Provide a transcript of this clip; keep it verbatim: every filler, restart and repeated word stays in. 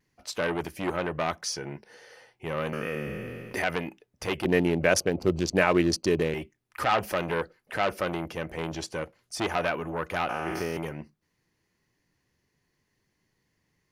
started with a few hundred bucks, and you know, and, and haven't taken any investment until just now. We just did a crowdfunder crowdfunding campaign just to see how that would work out and everything. And